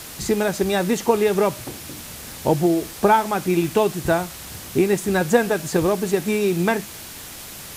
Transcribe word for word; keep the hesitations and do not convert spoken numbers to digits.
σήμερα σε μια δύσκολη Ευρώπη, όπου πράγματι η λιτότητα είναι στην ατζέντα της Ευρώπης, γιατί η Μέρκελ